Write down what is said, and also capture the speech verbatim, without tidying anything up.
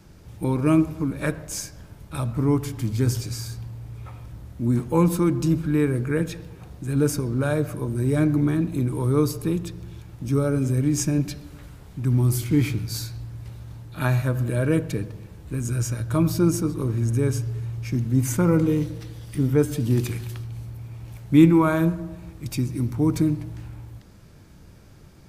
or wrongful acts are brought to justice. We also deeply regret the loss of life of the young men in Oyo State during the recent demonstrations. I have directed that the circumstances of his death should be thoroughly investigated. Meanwhile, it is important